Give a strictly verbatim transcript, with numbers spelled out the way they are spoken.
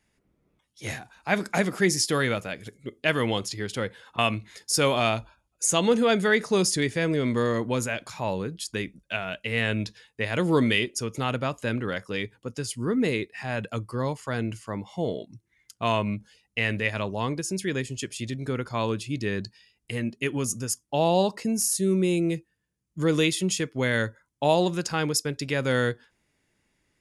Yeah, I have a, I have a crazy story about that. Everyone wants to hear a story. Um, so uh, someone who I'm very close to, a family member, was at college. They uh, and they had a roommate, so it's not about them directly. But this roommate had a girlfriend from home, um, and they had a long distance relationship. She didn't go to college; he did, and it was this all consuming relationship where all of the time was spent together.